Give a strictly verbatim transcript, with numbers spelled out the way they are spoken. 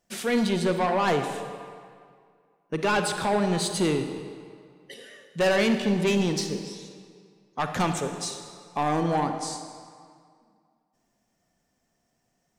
fringes of our life that God's calling us to, that are inconveniences, our comforts, our own wants.